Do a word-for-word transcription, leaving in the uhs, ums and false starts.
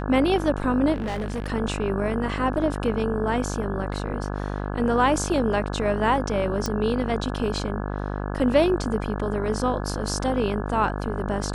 Many of the prominent men of the country were in the habit of giving lyceum lectures, and the lyceum lecture of that day was a mean of education, conveying to the people the results of study and thought through the best